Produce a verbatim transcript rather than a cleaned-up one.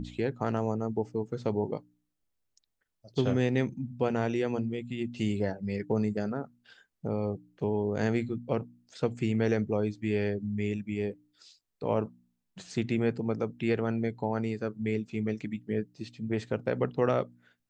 किया है, खाना वाना बुफे वुफे सब होगा। तो अच्छा। मैंने बना लिया मन में कि ठीक है मेरे को नहीं जाना। अ, तो ऐ भी कुछ- और सब फीमेल एम्प्लॉयज भी है, मेल भी है। तो और सिटी में तो मतलब टीयर वन में कौन ही सब मेल फीमेल के बीच में डिस्टिंग्विश करता है, बट थोड़ा